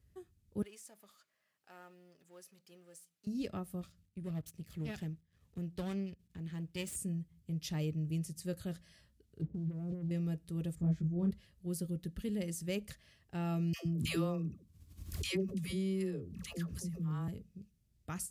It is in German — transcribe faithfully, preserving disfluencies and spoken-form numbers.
Oder ist es einfach ähm, was mit dem, was ich einfach überhaupt nicht klar komme? Ja. Und dann anhand dessen entscheiden, wenn es jetzt wirklich, wie man da davor schon wohnt, rosarote Brille ist weg. Ähm, ja, irgendwie denkt man sich mal, passt